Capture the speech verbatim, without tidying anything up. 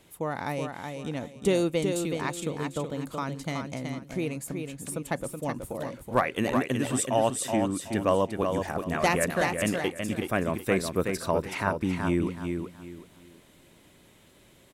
before I, before I you know, I, dove you know, into dove actually, into actually building content, content and, and creating some creating some, some type of form for it. Right, and, and, right. and, and this was and all this to, to develop, develop what you have now. That's again. correct. And, and, and you can find it on Facebook. It's called Happy You.